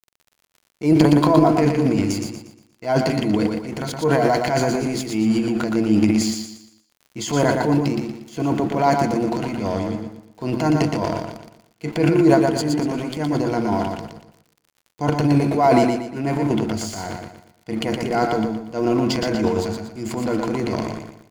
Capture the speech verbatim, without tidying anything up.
Entra in coma per due mesi e altri due li trascorre alla casa dei risvegli Luca De Nigris. I suoi racconti sono popolati da un corridoio con tante porte che per lui rappresentano il richiamo della morte, porte nelle quali non è voluto passare perché è attirato da una luce radiosa in fondo al corridoio.